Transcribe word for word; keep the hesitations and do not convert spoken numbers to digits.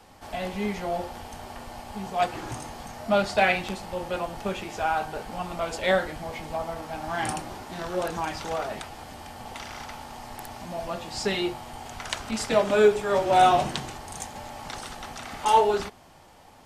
As usual, he's like most stallions, just a little bit on the pushy side, but one of the most arrogant horses I've ever been around in a really nice way. I'm going to let you see. He still moves real well. Always